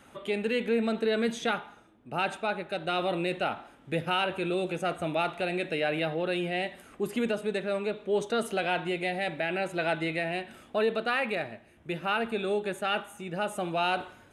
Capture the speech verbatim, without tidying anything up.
केंद्रीय गृह मंत्री अमित शाह भाजपा के कद्दावर नेता बिहार के लोगों के साथ संवाद करेंगे, तैयारियां हो रही हैं। उसकी भी तस्वीर देख रहे होंगे, पोस्टर्स लगा दिए गए हैं, बैनर्स लगा दिए गए हैं और ये बताया गया है बिहार के लोगों के साथ सीधा संवाद